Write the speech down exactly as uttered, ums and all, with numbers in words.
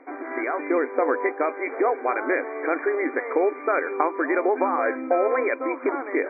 The outdoor summer kickoff you don't want to miss. Country music, cold cider, unforgettable vibes, only at Beacon Skip.